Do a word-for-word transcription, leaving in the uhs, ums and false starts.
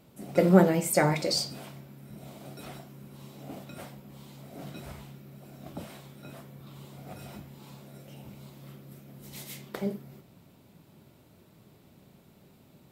than when I started. And